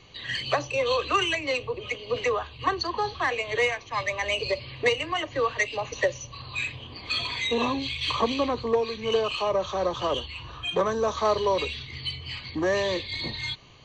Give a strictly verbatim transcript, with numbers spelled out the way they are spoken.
parce que loolu lañ lay bëgg di bëgg di wax man je comprends les réactions bi nga nekk de mais li ma la fi wax rek moo fi des. waaw xam nga nag loolu ñu lay xaara xaara xaara danañ la xaar loolu mais